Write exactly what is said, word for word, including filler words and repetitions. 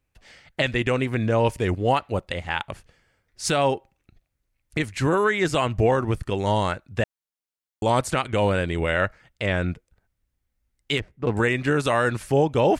and they don't even know if they want what they have. So if Drury is on board with Gallant, then Gallant's not going anywhere. And if the Rangers are in full go